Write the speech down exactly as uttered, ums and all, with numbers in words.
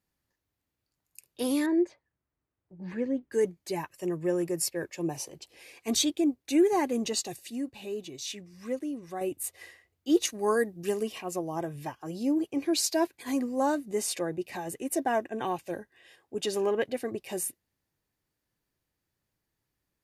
and really good depth and a really good spiritual message. And she can do that in just a few pages. She really writes, each word really has a lot of value in her stuff. And I love this story because it's about an author, which is a little bit different because